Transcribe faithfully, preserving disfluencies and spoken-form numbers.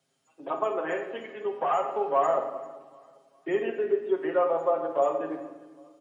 ਬਾਬਾ ਨਰੈਣ ਸਿੰਘ ਜੀ ਨੂੰ ਪਾੜ ਤੋਂ ਬਾਅਦ ਡੇਰੇ ਦੇ ਵਿੱਚ ਡੇਰਾ ਬਾਬਾ ਨੇਪਾਲ ਦੇ ਵਿੱਚ